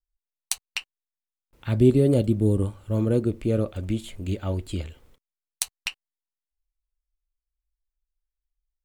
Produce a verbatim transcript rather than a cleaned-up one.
Abiriyo nyadiboro romre gi piero abich gi auchiel.